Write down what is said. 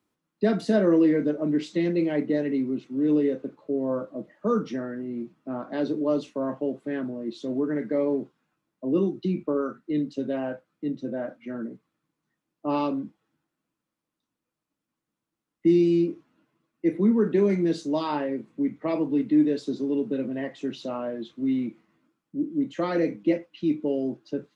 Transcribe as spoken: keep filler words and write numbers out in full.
Deb said earlier that understanding identity was really at the core of her journey, uh, as it was for our whole family. So we're going to go a little deeper into that, into that journey. Um, the, if we were doing this live, we'd probably do this as a little bit of an exercise. We, we try to get people to